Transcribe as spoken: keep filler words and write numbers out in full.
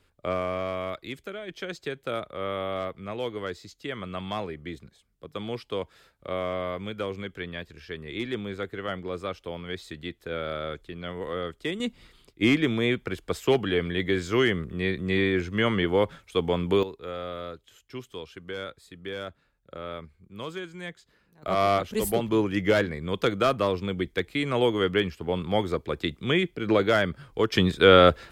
И вторая часть – это налоговая система на малый бизнес. Потому что э, мы должны принять решение. Или мы закрываем глаза, что он весь сидит э, в, тени, э, в тени, или мы приспособляем, легализуем, не, не жмем его, чтобы он был, э, чувствовал себя, себя э, нозиedznieks, а, чтобы он был легальный. Но тогда должны быть такие налоговые бремя, чтобы он мог заплатить. Мы предлагаем очень э,